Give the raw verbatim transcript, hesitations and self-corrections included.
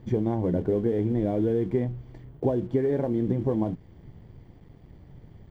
¿verdad? Creo que es innegable de que cualquier herramienta informática